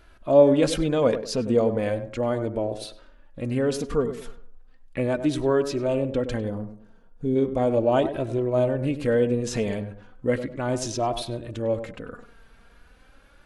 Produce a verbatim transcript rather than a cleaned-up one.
"Oh, yes, we know it," said the old man, drawing the bolts, "and here is the proof." And at these words he let in D'Artagnan, who, by the light of the lantern he carried in his hand, recognized his obstinate interlocutor.